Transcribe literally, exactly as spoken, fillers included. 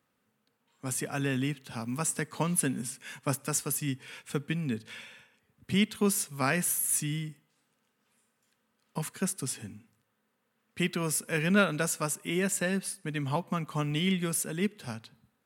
was sie alle erlebt haben, was der Konsens ist, was das, was sie verbindet. Petrus weist sie auf Christus hin. Petrus erinnert an das, was er selbst mit dem Hauptmann Cornelius erlebt hat.